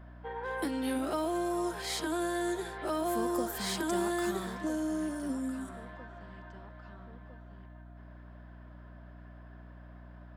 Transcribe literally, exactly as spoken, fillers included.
And your ocean, ocean blue.